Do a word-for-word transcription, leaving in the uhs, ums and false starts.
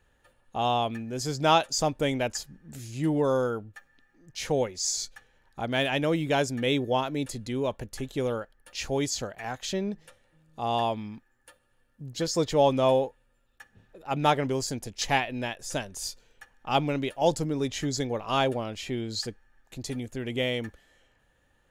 Um, this is not something that's viewer choice. I mean, I know you guys may want me to do a particular choice or action. Um, just to let you all know, I'm not going to be listening to chat in that sense. I'm going to be ultimately choosing what I want to choose to continue through the game.